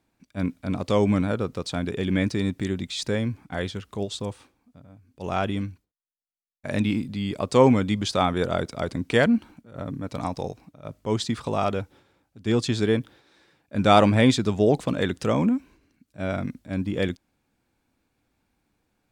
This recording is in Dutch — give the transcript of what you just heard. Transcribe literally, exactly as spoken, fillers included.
En, en atomen, hè, dat, dat zijn de elementen in het periodiek systeem. IJzer, koolstof, uh, palladium. En die, die atomen die bestaan weer uit, uit een kern uh, met een aantal uh, positief geladen deeltjes erin. En daaromheen zit een wolk van elektronen. Um, en die elektronen